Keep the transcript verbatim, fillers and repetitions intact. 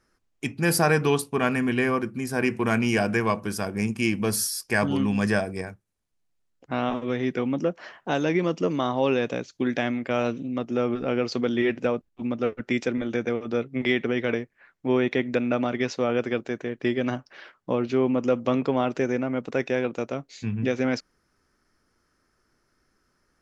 इतने सारे दोस्त पुराने मिले और इतनी सारी पुरानी यादें वापस आ गई कि बस क्या बोलूं, हम्म। मजा आ गया। हाँ वही तो मतलब अलग ही मतलब माहौल रहता है स्कूल टाइम का। मतलब अगर सुबह लेट जाओ तो मतलब टीचर मिलते थे उधर गेट पे ही खड़े। वो एक एक डंडा मार के स्वागत करते थे, ठीक है ना। और जो मतलब बंक मारते थे ना, मैं पता क्या करता था। हम्म। जैसे मैं